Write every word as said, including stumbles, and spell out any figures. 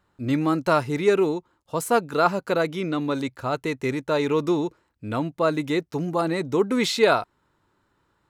ನಿಮ್ಮಂಥ ಹಿರಿಯರು ಹೊಸ ಗ್ರಾಹಕರಾಗಿ ನಮ್ಮಲ್ಲಿ ಖಾತೆ ತೆರೀತಾ ಇರೋದು ನಮ್ ಪಾಲಿಗೆ ತುಂಬಾನೇ ದೊಡ್ಡ್ ವಿಷ್ಯ!